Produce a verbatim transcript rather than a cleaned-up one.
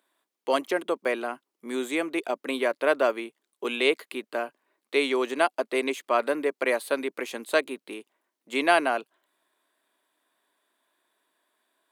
ਪਹੁੰਚਣ ਤੋਂ ਪਹਿਲਾਂ ਮਿਊਜ਼ੀਅਮ ਦੀ ਆਪਣੀ ਯਾਤਰਾ ਦਾ ਵੀ ਉਲੇਖ ਕੀਤਾ ਤੇ ਯੋਜਨਾ ਅਤੇ ਨਿਸ਼ਪਾਦਨ ਦੇ ਪ੍ਰਯਾਸਾਂ ਦੀ ਪ੍ਰਸ਼ੰਸਾ ਕੀਤੀ, ਜਿਨ੍ਹਾਂ ਨਾਲ